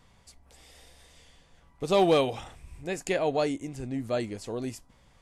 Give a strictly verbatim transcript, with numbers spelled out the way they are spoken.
But oh well, let's get our way into New Vegas, or at least